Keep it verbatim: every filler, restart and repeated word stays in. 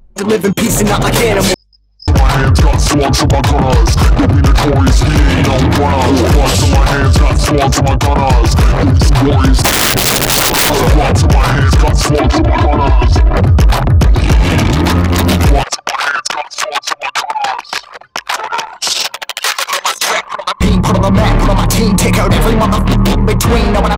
To live in peace and not like animals. My hands got sworn to my gunners. Don't be notorious, he ain't no runners. Blood to my hands got sworn to my gunners. These warriors. Blood to my hands got sworn to my gunners. Blood to my hands got sworn to my gunners. Put on my strap, put on my pin, put on the map, put on my team. Take out every motherfucker between. Now when I